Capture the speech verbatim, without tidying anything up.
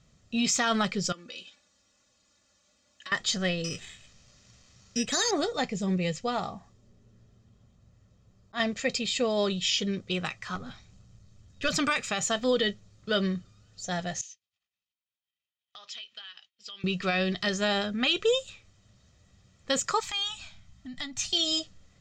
You sound like a zombie. Actually, you kind of look like a zombie as well. I'm pretty sure you shouldn't be that colour. Do you want some breakfast? I've ordered room service. I'll take that zombie groan as a maybe? There's coffee and, and tea.